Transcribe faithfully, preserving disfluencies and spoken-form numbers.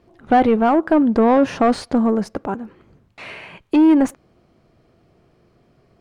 Very welcome до шостого листопада. І